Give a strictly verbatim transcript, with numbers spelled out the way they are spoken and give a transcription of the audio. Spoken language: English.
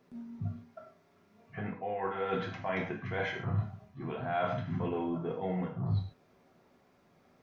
In order to find the treasure, you will have to follow the omens.